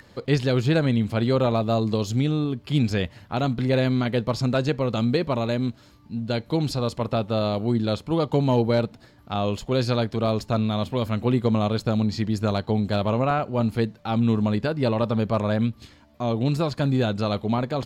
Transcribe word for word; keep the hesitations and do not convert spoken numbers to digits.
És lleugerament inferior a la del dos mil quinze. Ara ampliarem aquest percentatge, però també parlarem de com s'ha despertat avui l'Espluga, com ha obert els col·legis electorals tant a l'Espluga de Francolí com a la resta de municipis de la Conca de Barberà. Ho han fet amb normalitat i alhora també parlarem alguns dels candidats a la comarca, els